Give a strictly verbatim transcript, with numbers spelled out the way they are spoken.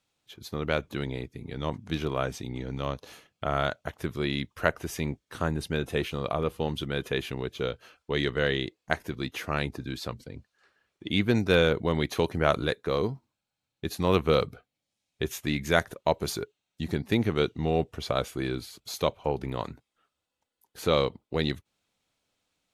So it's not about doing anything. You're not visualizing. You're not uh, actively practicing kindness meditation or other forms of meditation, which are where you're very actively trying to do something. Even the when we're talking about let go, it's not a verb. It's the exact opposite. You can think of it more precisely as stop holding on. So when you've